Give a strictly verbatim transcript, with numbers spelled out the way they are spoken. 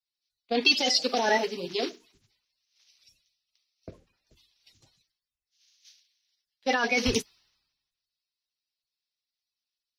Twenty chest के ऊपर आ रहा है जी मीडियम। फिर आ गया जी